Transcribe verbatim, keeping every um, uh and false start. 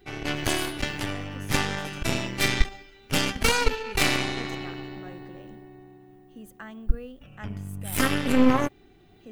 He's angry and scared.